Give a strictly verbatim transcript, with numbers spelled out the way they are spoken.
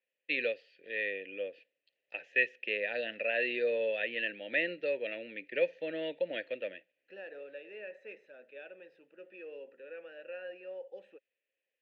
Sí, los, eh, los haces que hagan radio ahí en el momento, con algún micrófono. ¿Cómo es? Contame. Claro, la idea es esa, que armen su propio programa de radio o su